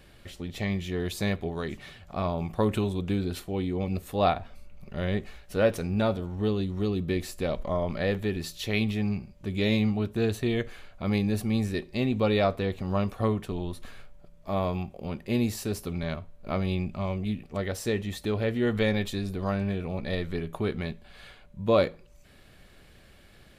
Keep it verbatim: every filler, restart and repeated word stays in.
Actually change your sample rate. Um, Pro Tools will do this for you on the fly. All right, so that's another really, really big step. Um, Advid is changing the game with this here. I mean, this means that anybody out there can run Pro Tools um, on any system now. I mean, um, you, like I said, you still have your advantages to running it on Advid equipment, but